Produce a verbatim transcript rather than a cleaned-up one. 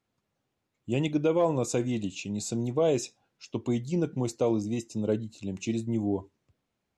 Я негодовал на Савельича, не сомневаясь, что поединок мой стал известен родителям через него.